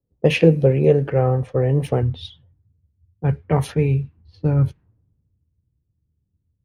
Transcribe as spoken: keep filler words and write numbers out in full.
Special burial ground for infants, a toffee served.